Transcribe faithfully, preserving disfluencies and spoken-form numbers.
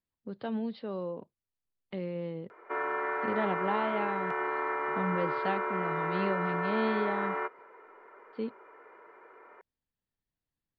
gusta mucho eh, ir a la playa, conversar con los amigos en ella. Sí,